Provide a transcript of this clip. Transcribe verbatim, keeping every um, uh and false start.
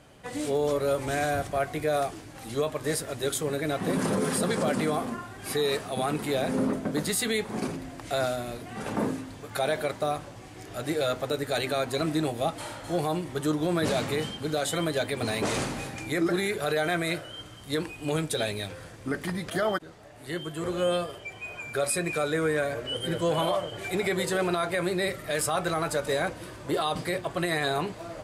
और मैं पार्टी का युवा प्रदेश अध्यक्ष होने के नाते सभी पार्टियों से आह्वान किया है कि जिस भी कार्यकर्ता पदाधिकारी का जन्मदिन होगा वो हम बुजुर्गों में जाके वृद्धाश्रम में जाके मनाएंगे। ये पूरी हरियाणा में ये मुहिम चलाएंगे हम। लक्की जी क्या वजह? ये बुजुर्ग घर से निकाले हुए हैं, इनको हम इनके बीच में मना के हम इन्हें एहसास दिलाना चाहते हैं भी आपके अपने हैं हम।